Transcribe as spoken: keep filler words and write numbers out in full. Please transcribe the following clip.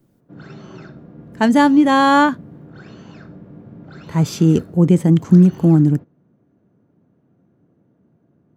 감사합니다. 다시 오대산 국립공원으로